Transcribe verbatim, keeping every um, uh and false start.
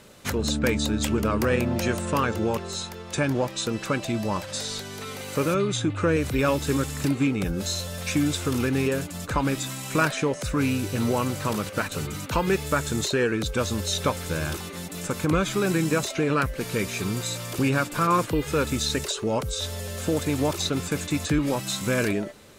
spaces with a range of five watts, ten watts and twenty watts. For those who crave the ultimate convenience, choose from Linear, Comet, Flash or three in one Comet Baton. Comet Baton series doesn't stop there. For commercial and industrial applications, we have powerful thirty-six watts, forty watts and fifty-two watts variant